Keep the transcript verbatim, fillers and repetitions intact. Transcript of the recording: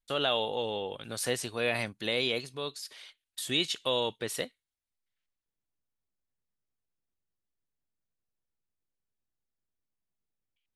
sola o, o no sé si juegas en Play, Xbox, Switch o P C.